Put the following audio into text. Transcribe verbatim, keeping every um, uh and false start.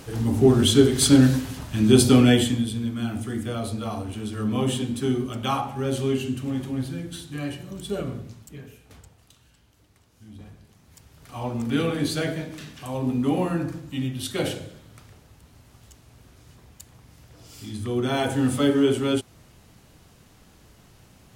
McWhorter Civic Center, and this donation is in the amount of three thousand dollars. Is there a motion to adopt Resolution twenty twenty-six dash oh seven? Yes. Who's that? Alderman Dilley, second. Alderman Dorn, any discussion? Please vote aye if you're in favor of this resolution.